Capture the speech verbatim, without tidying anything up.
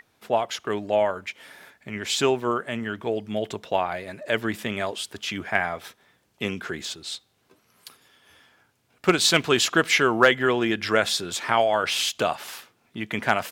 flocks grow large, and your silver and your gold multiply, and everything else that you have increases. Put it simply, Scripture regularly addresses how our stuff, you can kind of